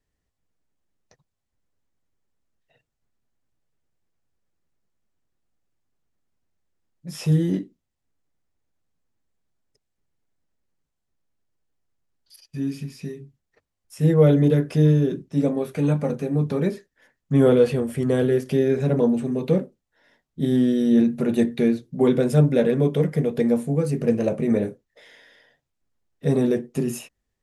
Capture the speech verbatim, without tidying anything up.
Sí, sí, sí, sí. Sí, igual mira que, digamos que en la parte de motores, mi evaluación final es que desarmamos un motor y el proyecto es vuelva a ensamblar el motor que no tenga fugas y prenda la primera. En electricidad.